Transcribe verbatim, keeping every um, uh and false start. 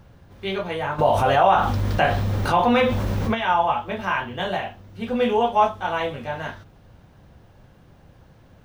พี่ก็พยายามบอกเขาแล้วอ่ะแต่เขาก็ไม่ไม่เอาอ่ะไม่ผ่านอยู่นั่นแหละพี่ก็ไม่รู้ว่าเพราะอะไรเหมือนกันอ่ะ